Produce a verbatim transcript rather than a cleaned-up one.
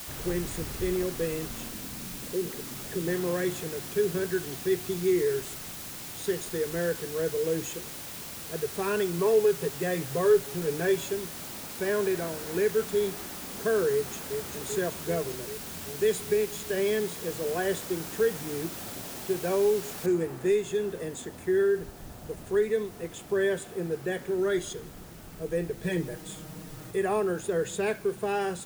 quincentennial bench in commemoration of two hundred fifty years since the American Revolution, a defining moment that gave birth to a nation founded on liberty, courage, and self-government. This bench stands as a lasting tribute to those who envisioned and secured the freedom expressed in the Declaration of Independence. It honors their sacrifice